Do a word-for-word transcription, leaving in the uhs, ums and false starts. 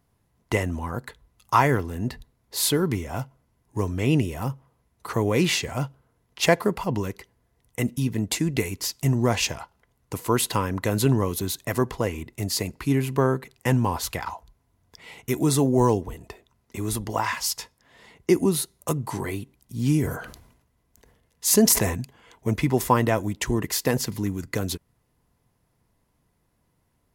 Denmark, Ireland, Serbia, Romania, Croatia, Czech Republic, and even two dates in Russia, the first time Guns N' Roses ever played in Saint Petersburg and Moscow. It was a whirlwind. It was a blast. It was a great year. Since then, when people find out we toured extensively with Guns N'